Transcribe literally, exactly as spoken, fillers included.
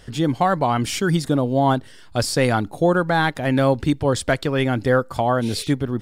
Jim Harbaugh, I'm sure he's going to want a say on quarterback. I know people are speculating on Derek Carr and the stupid